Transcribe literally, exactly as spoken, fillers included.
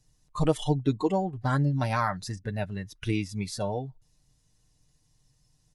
Could have hugged the good old man in my arms, his benevolence pleased me so.